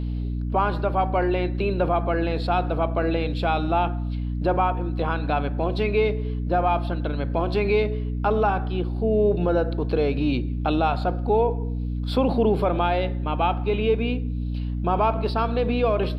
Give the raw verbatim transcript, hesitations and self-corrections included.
पाँच दफ़ा पढ़ लें, तीन दफ़ा पढ़ लें, सात दफ़ा पढ़ लें। इंशाअल्लाह जब आप इम्तिहान गाह में पहुँचेंगे, जब आप सेंटर में पहुँचेंगे, अल्लाह की खूब मदद उतरेगी। अल्लाह सबको सुरखुरू फरमाए, माँ बाप के लिए भी, माँ बाप के सामने भी और